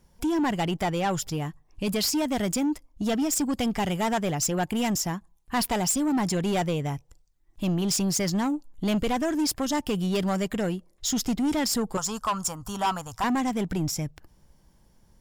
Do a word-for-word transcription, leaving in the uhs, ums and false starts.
Tia Margarita d'Àustria exercia de regent i havia sigut encarregada de la seva criança hasta la seva majoria d'edat. En mil cinc-cents nou, l'emperador disposà que Guillermo de Croy substituïra el seu cosí com gentilhome de càmera del príncep.